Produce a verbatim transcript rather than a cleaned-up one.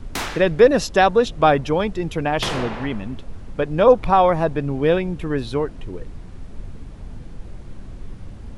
It had been established by joint international agreement, but no power had been willing to resort to it.